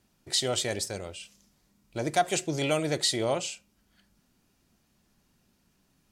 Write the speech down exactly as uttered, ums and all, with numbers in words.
δεξιός ή αριστερός. Δηλαδή κάποιος που δηλώνει δεξιός